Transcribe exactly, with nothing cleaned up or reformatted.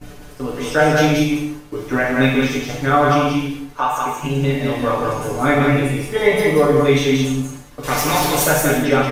Delivery strategy with direct linguistic technology, cost containment, and overall growth of alignment and experience with organizations across multiple sectors and geographies.